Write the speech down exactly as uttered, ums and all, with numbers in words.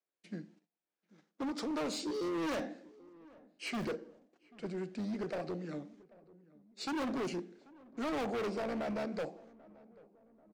去。那么从他心愿去的，这就是第一个大东洋。心愿过去，如果过了加勒曼丹岛，